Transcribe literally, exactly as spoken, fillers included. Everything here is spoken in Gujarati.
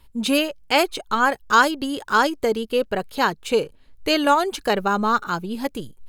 જે એચઆરઆઈડીઆઈ તરીકે પ્રખ્યાત છે, તે લોન્ચ કરવામાં આવી હતી.